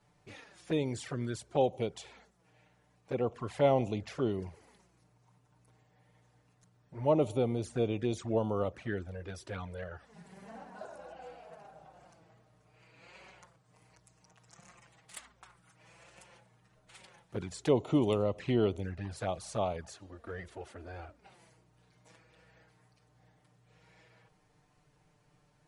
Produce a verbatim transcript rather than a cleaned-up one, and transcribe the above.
things from this pulpit that are profoundly true. And one of them is that it is warmer up here than it is down there. But it's still cooler up here than it is outside, so we're grateful for that.